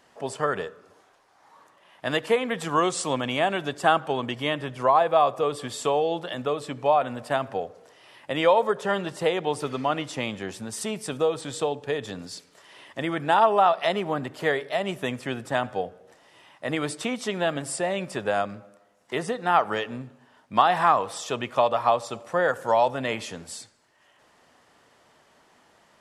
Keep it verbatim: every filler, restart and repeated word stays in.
disciples heard it. And they came to Jerusalem, and he entered the temple and began to drive out those who sold and those who bought in the temple. And he overturned the tables of the money changers and the seats of those who sold pigeons. And he would not allow anyone to carry anything through the temple. And he was teaching them and saying to them, "Is it not written, 'My house shall be called a house of prayer for all the nations'?"